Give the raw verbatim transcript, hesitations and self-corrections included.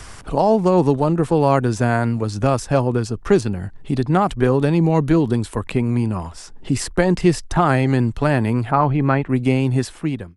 Although the wonderful artisan was thus held as a prisoner, he did not build any more buildings for King Minos. He spent his time in planning how he might regain his freedom.